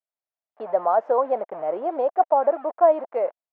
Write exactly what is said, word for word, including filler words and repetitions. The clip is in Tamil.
இந்த மாசம் எனக்கு நிறைய மேக்கப் ஆர்டர் புக் ஆயிருக்கு.